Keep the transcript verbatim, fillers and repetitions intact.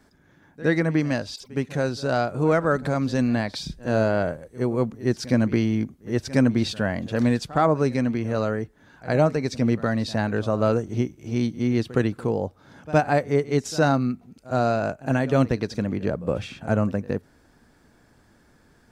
they're going to be missed because uh, whoever comes in next, uh, it will, it's going to be it's going to be strange. I mean, it's probably going to be Hillary. I don't think it's going to be Bernie Sanders, although he he, he is pretty cool. But I, it, it's um uh, and I don't think it's going to be Jeb Bush. I don't think they.